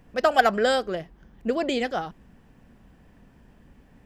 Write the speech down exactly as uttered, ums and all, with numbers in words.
ไม่ต้องมาลำเลิกเลยนึกว่าดีนักเหรอ